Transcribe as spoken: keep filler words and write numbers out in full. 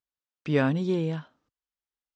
Bjørnejæger